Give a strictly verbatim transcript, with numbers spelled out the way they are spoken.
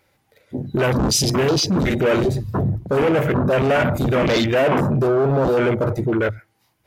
Las necesidades individuales pueden afectar la idoneidad de un modelo en particular.